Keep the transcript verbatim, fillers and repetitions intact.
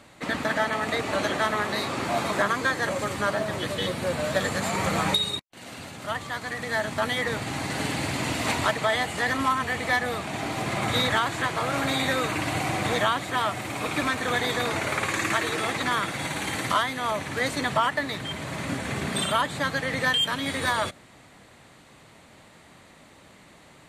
కార్యకర్తలు కానివ్వండి, ప్రజలు కానివ్వండి ఘనంగా జరుపుకుంటున్నారని చెప్పేసి తెలియజేసుకుంటున్నాను. రాజశేఖర రెడ్డి గారు తనయుడు అటు వైఎస్ జగన్మోహన్ రెడ్డి గారు ఈ రాష్ట్ర గౌరవనీయులు, ఈ రాష్ట్ర ముఖ్యమంత్రి వర్యులు మరి ఈ రోజున ఆయన వేసిన బాటని రాజశేఖర రెడ్డి గారి తనయుడిగా